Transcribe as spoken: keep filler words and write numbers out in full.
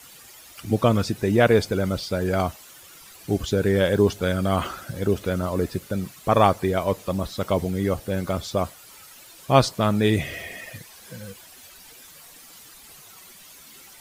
mukana sitten järjestelemässä ja upseerien edustajana, edustajana olit sitten paraatia ottamassa kaupunginjohtajan kanssa vastaan, niin